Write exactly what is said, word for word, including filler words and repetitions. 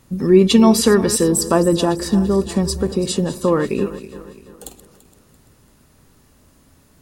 Regional services by the Jacksonville Transportation Authority.